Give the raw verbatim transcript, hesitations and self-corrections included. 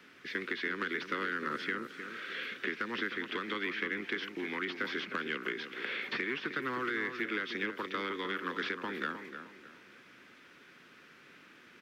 que se llama El Estado de la Nación, que estamos efectuando diferentes humoristas españoles. ¿Sería usted tan amable de decirle al señor portavoz del Gobierno que se ponga?